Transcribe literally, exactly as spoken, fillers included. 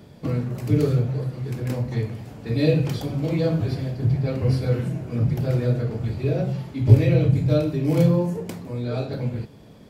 Con el recupero de los costos que tenemos que tener, que son muy amplios en este hospital por ser un hospital de alta complejidad, y poner al hospital de nuevo con la alta complejidad.